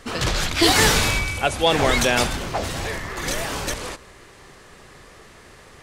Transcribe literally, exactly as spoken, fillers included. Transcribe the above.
That's one worm down.